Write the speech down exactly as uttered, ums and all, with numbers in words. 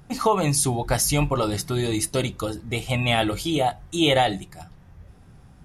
Muy joven su vocación por los estudios históricos de genealogía y heráldica.